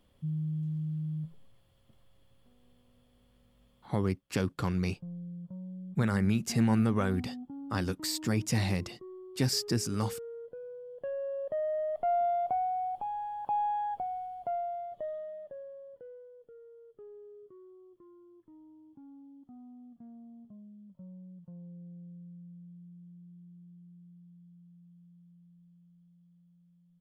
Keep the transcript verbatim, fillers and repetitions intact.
Horrid joke on me. When I meet him on the road, I look straight ahead, just as loft.